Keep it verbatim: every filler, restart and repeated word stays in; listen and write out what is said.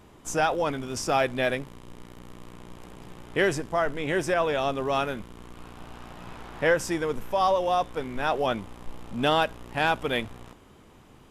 It's that one into the side netting. Here's it, pardon me, here's Elliott on the run, and Hersey there with the follow-up, and that one not happening.